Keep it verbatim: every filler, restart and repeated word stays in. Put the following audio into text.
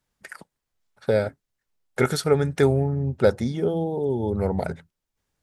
O sea, creo que solamente un platillo normal.